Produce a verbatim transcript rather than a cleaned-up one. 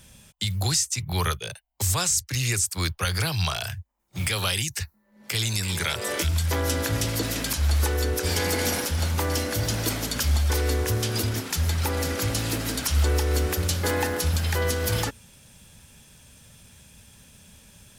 и гости города. Вас приветствует программа «Говорит Калининград».